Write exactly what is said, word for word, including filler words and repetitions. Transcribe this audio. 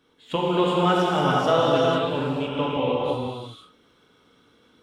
Son los más avanzados de los ornitópodos.